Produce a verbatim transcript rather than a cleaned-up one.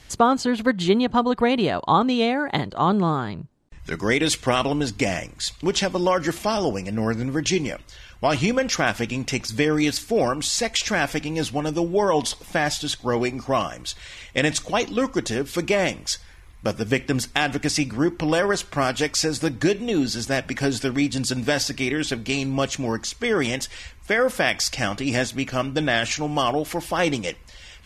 Sponsors Virginia Public Radio on the air and online. The greatest problem is gangs, which have a larger following in Northern Virginia. While human trafficking takes various forms, sex trafficking is one of the world's fastest-growing crimes, and it's quite lucrative for gangs. But the victims advocacy group Polaris Project says the good news is that because the region's investigators have gained much more experience, Fairfax County has become the national model for fighting it.